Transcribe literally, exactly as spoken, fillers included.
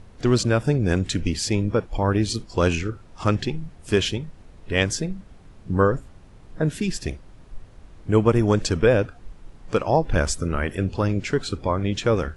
There was nothing then to be seen but parties of pleasure, hunting, fishing, dancing, mirth, and feasting. Nobody went to bed, but all passed the night in playing tricks upon each other.